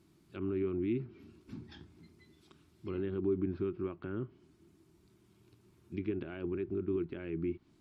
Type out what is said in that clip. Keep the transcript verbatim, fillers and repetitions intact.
am na yoon wi bu la neexee booy bind suratul Waqi'a diggante aaya bu nekk nga dugal ci aaya bi